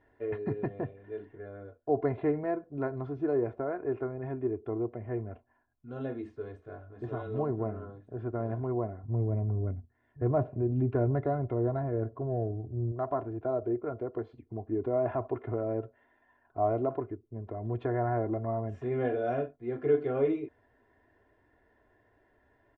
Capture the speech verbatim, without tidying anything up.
eh, del creador. Oppenheimer, la- no sé si la llegaste a ver, él también es el director de Oppenheimer. No la he visto esta, me Esa suena es el muy nombre, pero no la buena, he visto. esa también es muy Ya. buena, muy buena, muy buena. Es más, li- literal me acaban de entrar ganas de ver como una partecita de la película, entonces pues como que yo te voy a dejar porque voy a ver, a verla porque me entraban muchas ganas de verla nuevamente. Sí, ¿verdad? Yo creo que hoy